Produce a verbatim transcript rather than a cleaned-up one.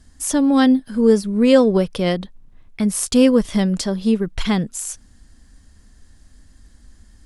someone who is real wicked, and stay with him till he repents.